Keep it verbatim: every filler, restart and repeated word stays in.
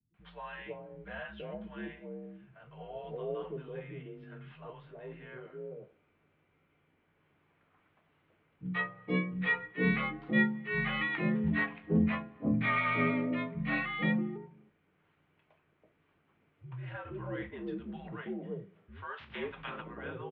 Flying, bands were playing, and all the lovely ladies had flowers in their hair. They had a parade into the bull ring. First came the band of Amarillo,